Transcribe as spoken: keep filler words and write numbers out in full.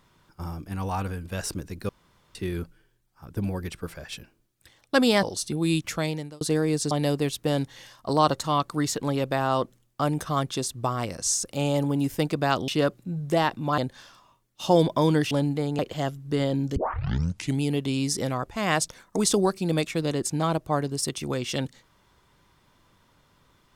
um, and a lot of investment that goes to uh, the mortgage profession. Let me ask, do we train in those areas? I know there's been a lot of talk recently about unconscious bias. And when you think about leadership, that might home ownership lending might have been the communities in our past. Are we still working to make sure that it's not a part of the situation?